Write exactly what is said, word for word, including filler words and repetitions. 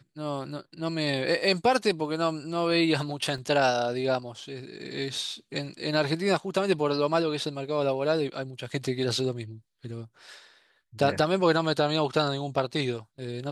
No, no, no me. e- En parte porque no, no veía mucha entrada, digamos. Es, es- en, en Argentina, justamente por lo malo que es el mercado laboral, hay, hay mucha gente que quiere hacer lo mismo. Pero ta- Ya. también porque no me terminó gustando ningún partido. Eh, no